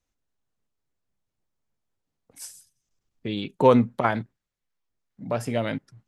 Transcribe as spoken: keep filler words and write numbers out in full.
Sí, con pan, básicamente.